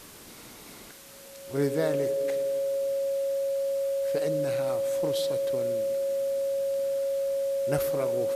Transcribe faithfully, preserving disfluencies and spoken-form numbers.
ولذلك فإنها فرصة نفرغ